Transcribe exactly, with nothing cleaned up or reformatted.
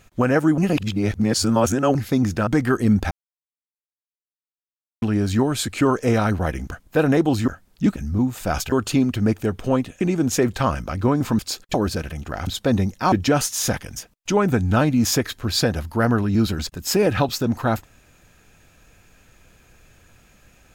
when everyone misses in own things the bigger impact is your secure A I writing that enables your you can move faster your team to make their point and even save time by going from hours editing drafts spending out to just seconds. Join the ninety-six percent of Grammarly users that say it helps them craft